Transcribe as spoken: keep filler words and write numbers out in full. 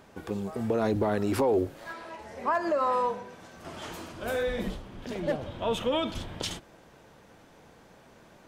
op een onbereikbaar niveau. Hallo! Hey! Alles goed?